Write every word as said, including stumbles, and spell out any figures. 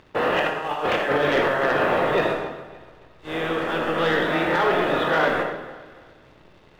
You unfamiliar scene, how would you describe it?